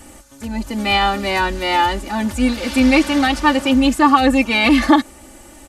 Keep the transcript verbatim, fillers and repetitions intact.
Sie möchte mehr und mehr und mehr. Und sie, sie möchte manchmal, dass ich nicht zu Hause gehe.